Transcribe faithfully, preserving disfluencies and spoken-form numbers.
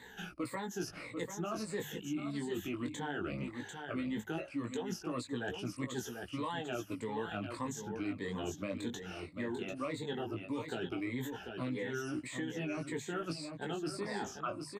But Francis, but it's Francis, not as if you, you will be retiring. retiring. I mean, you've got your Dunnes Stores collections, which is flying out the door and constantly being augmented. You're writing another book, I believe, and you're shooting out your service another series.